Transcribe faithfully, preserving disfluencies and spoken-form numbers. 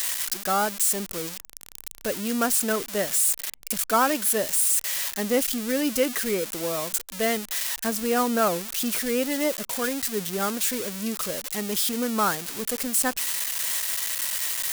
God simply. But you must note this. If God exists, and if he really did create the world, then, as we all know, he created it according to the geometry of Euclid and the human mind with a conception.